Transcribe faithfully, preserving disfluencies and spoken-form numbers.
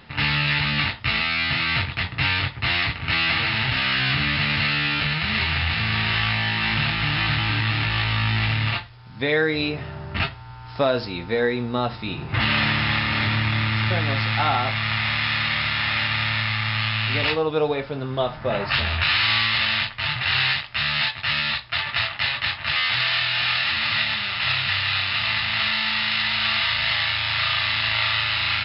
Very fuzzy, very muffy. Turn this up. Get a little bit away from the muff buzz sound.